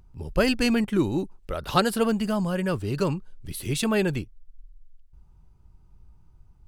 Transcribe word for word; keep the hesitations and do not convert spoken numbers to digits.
Mobile పేమెంట్లు ప్రధాన స్రవంతిగా మారిన వేగం విశేషమైనది.